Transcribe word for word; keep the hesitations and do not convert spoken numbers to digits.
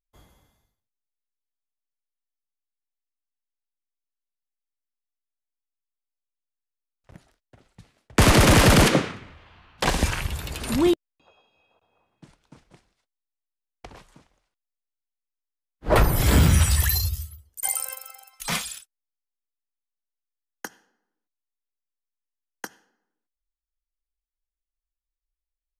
We